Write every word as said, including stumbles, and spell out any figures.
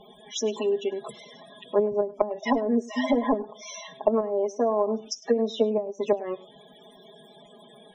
actually huge and weighs like five tons. um, so I'm just going to show you guys the drawing.